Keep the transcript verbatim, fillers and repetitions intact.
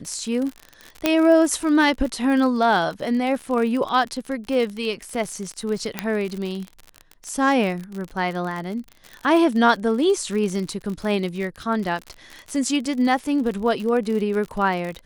against you. They arose from my paternal love, and therefore you ought to forgive the excesses to which it hurried me." "Sire," replied Aladdin, "I have not the least reason to complain of your conduct, since you did nothing but what your duty required.